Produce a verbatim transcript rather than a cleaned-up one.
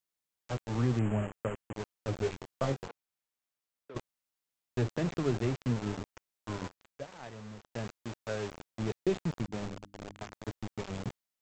I really want to start to work a good cycle. So the centralization is, is bad in the sense because the efficiency gain, which is gain,